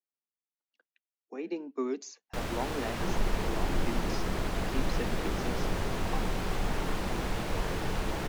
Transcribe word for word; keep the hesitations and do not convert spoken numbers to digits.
Wading birds have long legs and long bills, which keeps them busy on the water.